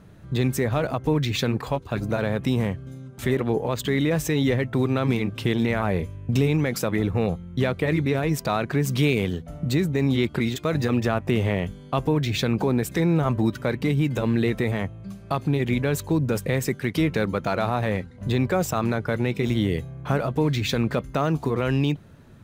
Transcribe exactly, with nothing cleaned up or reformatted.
जिनसे हर अपोजिशन खौफजदा रहती हैं। फिर वो ऑस्ट्रेलिया से यह टूर्नामेंट खेलने आए। ग्लेन मैक्सवेल हो या कैरिबियाई स्टार क्रिस गेल, जिस दिन ये क्रीज पर जम जाते हैं, अपोजिशन को निस्तेनाबूद करके ही दम लेते हैं। अपने रीडर्स को दस ऐसे क्रिकेटर बता रहा है जिनका सामना करने के लिए हर अपोजिशन कप्तान को रणनीति